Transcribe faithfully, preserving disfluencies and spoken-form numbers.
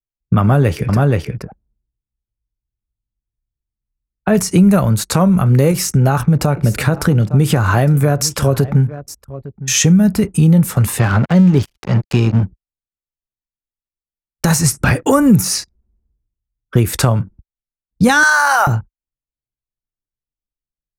Mama lächelte. Mama lächelte. Als Inga und Tom am nächsten Nachmittag mit Katrin und Micha heimwärts trotteten, schimmerte ihnen von fern ein Licht entgegen. »Das ist bei uns!« rief Tom. »Ja!«